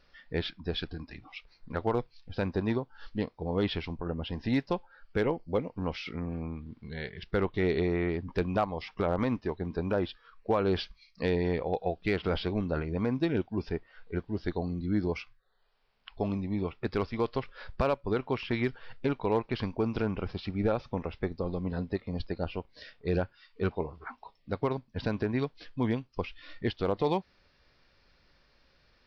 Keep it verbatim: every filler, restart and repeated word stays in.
es de setenta y dos. ¿De acuerdo? ¿Está entendido? Bien, como veis es un problema sencillito, pero bueno, nos, eh, espero que eh, entendamos claramente o que entendáis cuál es eh, o, o qué es la segunda ley de Mendel, el cruce, el cruce con individuos con individuos heterocigotos, para poder conseguir el color que se encuentra en recesividad con respecto al dominante, que en este caso era el color blanco. ¿De acuerdo? ¿Está entendido? Muy bien, pues esto era todo.